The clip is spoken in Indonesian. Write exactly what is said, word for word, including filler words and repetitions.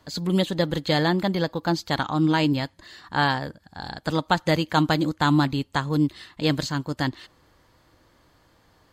sebelumnya sudah berjalan kan dilakukan secara online ya, uh, uh, terlepas dari kampanye utama di tahun yang bersangkutan.